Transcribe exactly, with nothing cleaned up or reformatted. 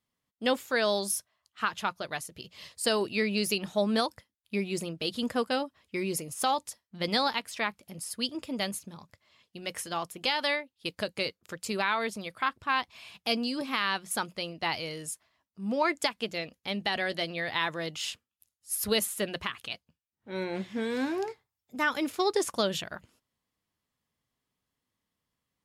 no frills hot chocolate recipe. So you're using whole milk, you're using baking cocoa, you're using salt, vanilla extract, and sweetened condensed milk. You mix it all together, you cook it for two hours in your crock pot, and you have something that is more decadent and better than your average Swiss in the packet. Mm-hmm. Now, in full disclosure,